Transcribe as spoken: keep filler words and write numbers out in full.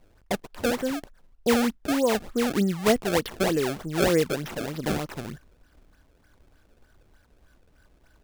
At present, only two or three inveterate fellows worry themselves about him.